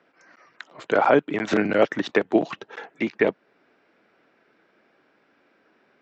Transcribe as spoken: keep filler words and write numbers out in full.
Auf der Halbinsel nördlich der Bucht liegt der